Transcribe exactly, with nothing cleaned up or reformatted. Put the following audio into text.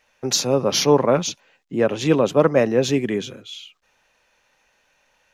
de sorres i argiles vermelles i grises.